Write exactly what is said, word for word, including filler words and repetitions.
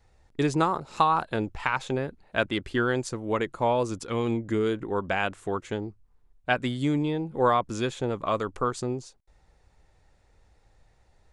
It is not hot and passionate at the appearance of what it calls its own good or bad fortune, at the union or opposition of other persons.